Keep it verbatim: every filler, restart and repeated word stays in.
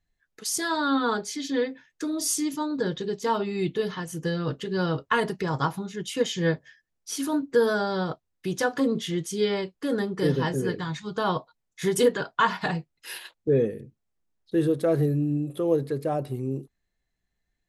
不像，其实中西方的这个教育对孩子的这个爱的表达方式，确实西方的比较更直接，更能给对对对孩子感受到直接的爱。对，所以说家庭中国的这家庭